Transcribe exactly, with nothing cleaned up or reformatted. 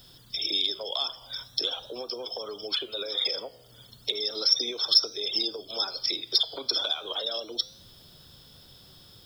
oo ah ila umada marka hore motion laga keeno ee la siiyo fursad ay iyadu maartay isku difaacdo waxyaabo lagu